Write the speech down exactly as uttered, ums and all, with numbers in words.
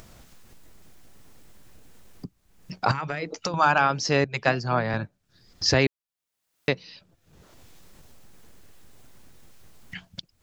हाँ भाई, तो तुम आराम से निकल जाओ यार। सही।